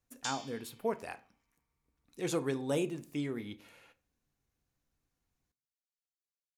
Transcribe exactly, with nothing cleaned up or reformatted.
out there to support that. There's a related theory